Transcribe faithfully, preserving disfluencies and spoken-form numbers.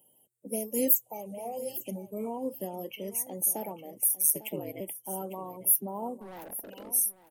They live primarily in rural villages and settlements situated along small waterways.